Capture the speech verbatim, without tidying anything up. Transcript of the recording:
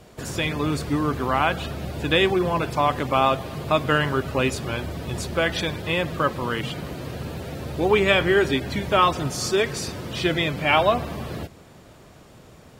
Saint Louis Guru Garage. Today we want to talk about hub bearing replacement, inspection, and preparation. What we have here is a two thousand six Chevy Impala.